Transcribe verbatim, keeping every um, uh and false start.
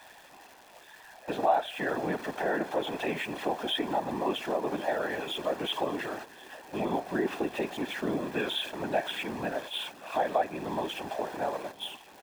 As last year, we have prepared a presentation focusing on the most relevant areas of our disclosure, and we will briefly take you through this in the next few minutes, highlighting the most important elements.